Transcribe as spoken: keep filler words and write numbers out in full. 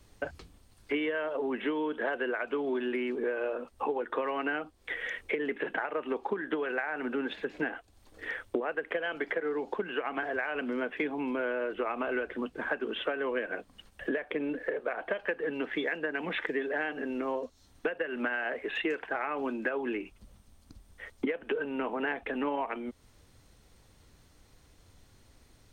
هي وجود هذا العدو اللي هو الكورونا اللي بتتعرض له كل دول العالم بدون استثناء. وهذا الكلام بيكرروا كل زعماء العالم بما فيهم زعماء الولايات المتحدة وإسرائيل وغيرها. لكن بعتقد أنه في عندنا مشكلة الآن، أنه بدل ما يصير تعاون دولي يبدو أنه هناك نوع